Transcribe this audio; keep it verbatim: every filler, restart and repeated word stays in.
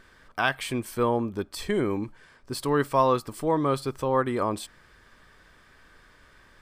action film The Tomb. The story follows the foremost authority on